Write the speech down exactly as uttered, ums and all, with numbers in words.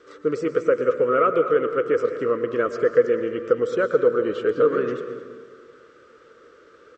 Заместитель председателя Верховной Рады Украины, профессор Киево-Могилянской академии Виктор Мусяка. Добрый вечер. Добрый вечер.